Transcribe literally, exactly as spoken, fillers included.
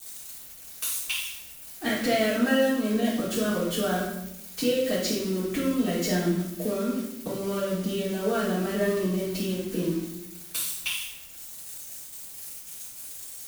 Atera ma langine ocwak ocwak tye ka cimo tung lacam kun ongolo dye lawala ma rangine tye pink.